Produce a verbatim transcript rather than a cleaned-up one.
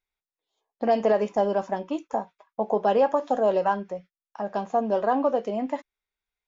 Durante la dictadura franquista ocuparía puestos relevantes, alcanzando el rango de teniente general.